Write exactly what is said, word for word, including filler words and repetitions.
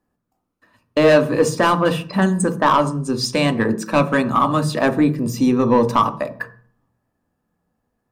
They have established tens of thousands of standards covering almost every conceivable topic.